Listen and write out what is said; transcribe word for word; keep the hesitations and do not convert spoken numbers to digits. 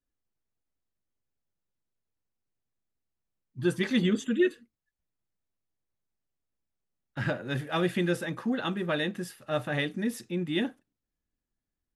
Du hast wirklich Jus studiert? Aber ich finde das ein cool ambivalentes äh, Verhältnis in dir.